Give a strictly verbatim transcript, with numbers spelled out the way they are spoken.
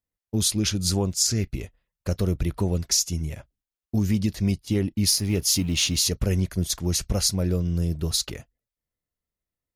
услышит звон цепи, который прикован к стене, увидит метель и свет, силящийся проникнуть сквозь просмоленные доски.